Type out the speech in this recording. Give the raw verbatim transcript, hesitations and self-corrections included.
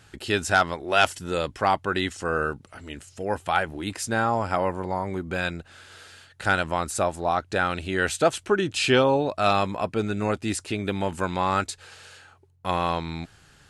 The kids haven't left the property for, I mean, four or five weeks now, however long we've been kind of on self-lockdown here. Stuff's pretty chill um, up in the Northeast Kingdom of Vermont. Um,